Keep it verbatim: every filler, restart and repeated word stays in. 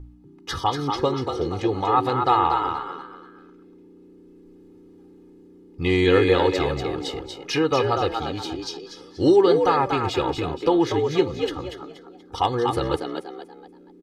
长川恐就麻烦大了。女儿了解母亲，知道她的脾气，无论大病小病都是硬撑，旁人怎么